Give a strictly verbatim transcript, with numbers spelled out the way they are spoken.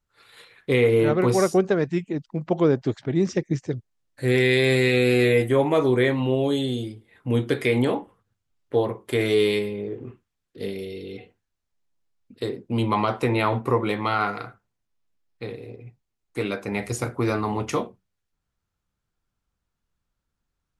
A Eh, ver, ahora pues cuéntame a ti que- un poco de tu experiencia, Cristian. eh, yo maduré muy, muy pequeño porque eh, eh, mi mamá tenía un problema eh, que la tenía que estar cuidando mucho.